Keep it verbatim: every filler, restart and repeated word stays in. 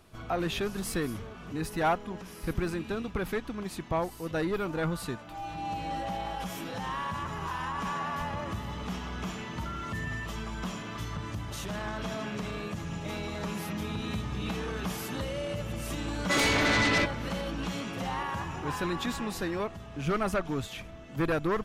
Alexandre Ceni, neste ato, representando o prefeito municipal Odair André Rosseto. O excelentíssimo senhor Jonas Agosti, vereador